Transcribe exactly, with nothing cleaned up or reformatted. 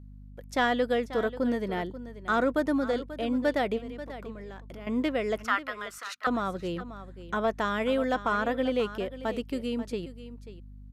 ചാലുകൾ തുറക്കുന്നതിനാൽ അറുപത് മുതൽ എൺപത് അടി വരെ പൊക്കമുള്ള രണ്ട് വെള്ളച്ചാട്ടങ്ങൾ സൃഷ്ടമാവുകയും അവ താഴെയുള്ള പാറകളിലേക്ക് പതിക്കുകയും ചെയ്യും.